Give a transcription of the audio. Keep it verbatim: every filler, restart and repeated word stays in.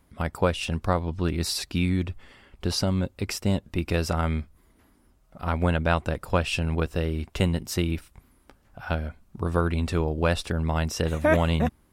my question probably is skewed to some extent because I'm I went about that question with a tendency uh, reverting to a Western mindset of wanting